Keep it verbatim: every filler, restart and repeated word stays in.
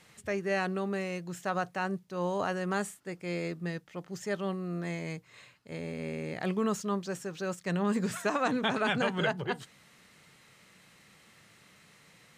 Esta idea no me gustaba tanto, además de que me propusieron eh, eh, algunos nombres hebreos que no me gustaban para nada.